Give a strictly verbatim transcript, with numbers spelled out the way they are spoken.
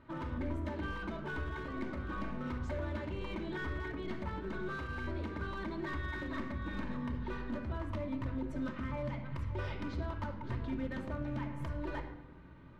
With the sunlight, sunlight.